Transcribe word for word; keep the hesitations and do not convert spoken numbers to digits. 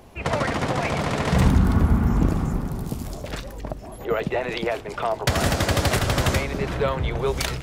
Your identity has been compromised. If you remain in this zone, you will be detected.